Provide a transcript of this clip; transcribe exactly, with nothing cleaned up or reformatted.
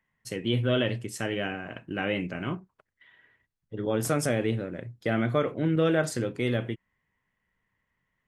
sé, diez dólares que salga la venta, ¿no? El bolsón salga diez dólares. Que a lo mejor un dólar se lo quede la aplicación